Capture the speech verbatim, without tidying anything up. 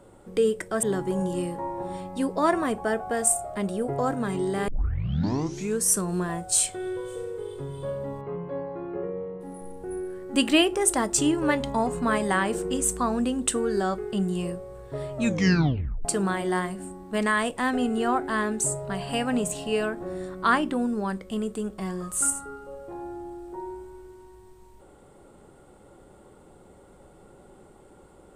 take a loving you. You are my purpose and you are my life. Love you so much. The greatest achievement of my life is finding true love in you. You give to my life. When I am in your arms, my heaven is here. I don't want anything else.